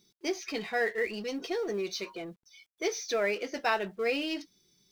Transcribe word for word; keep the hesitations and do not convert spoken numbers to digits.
This can hurt or even kill the new chicken. This story is about a brave